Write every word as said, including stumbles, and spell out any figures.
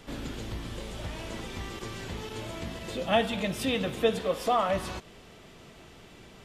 So as you can see, the physical size